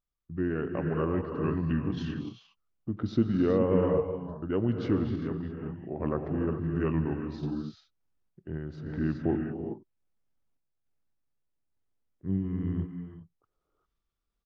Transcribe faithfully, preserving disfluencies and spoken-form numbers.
de amor a la lectura de los libros. Creo que sería, sería muy chévere, sería muy cool. Ojalá que algún día lo logres. Eh, sé que por, mm,